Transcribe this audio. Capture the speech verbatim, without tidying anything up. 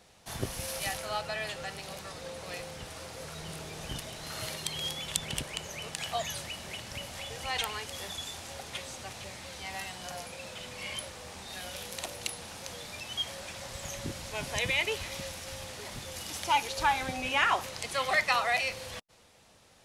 Yeah, it's a lot better than bending over with the toy. Oops. Oh. This is why I don't like this. There's stuff here. Yeah, in the... Want to play, Randy? Yeah. This tiger's tiring me out. It's a workout, right?